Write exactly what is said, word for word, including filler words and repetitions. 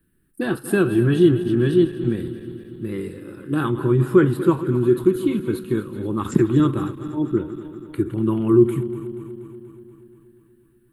Certes, certes, j'imagine, j'imagine, mais, mais euh, là, encore une fois, l'histoire peut nous être utile, parce qu'on remarque bien, par exemple, que pendant l'occupation